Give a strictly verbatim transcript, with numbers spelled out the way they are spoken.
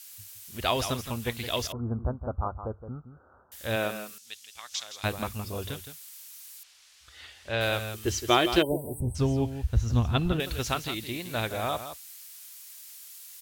mit Ausnahme von wirklich ausgewiesenen Fensterparkplätzen, ähm, mit, mit Parkscheibe halt machen sollte. Ähm, des Weiteren ist es so, dass es noch andere interessante Ideen da gab.